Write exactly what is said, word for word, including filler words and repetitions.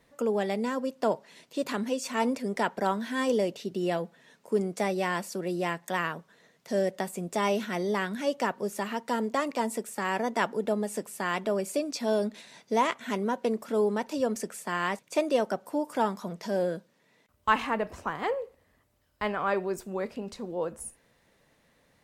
กลัวและน่าวิตกที่ทำให้ฉันถึงกับร้องไห้เลยทีเดียวคุณจายาสุริยากล่าวเธอตัดสินใจหันหลังให้กับอุตสาหกรรมด้านการศึกษาระดับอุดมศึกษาโดยสิ้นเชิงและหันมาเป็นครูมัธยมศึกษาเช่นเดียวกับคู่ครองของเธอ I had a plan and I was working towards